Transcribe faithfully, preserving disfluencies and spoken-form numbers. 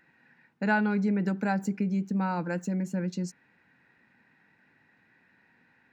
Ráno ideme do práce, keď je tma a vraciame sa večer.